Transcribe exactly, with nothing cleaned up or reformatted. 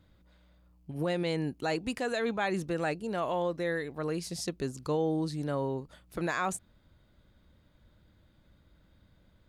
women, like, because everybody's been like, you know, oh, their relationship is goals, you know, from the outside.